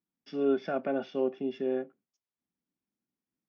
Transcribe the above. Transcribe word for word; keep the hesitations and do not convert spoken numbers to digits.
是下班的时候听一些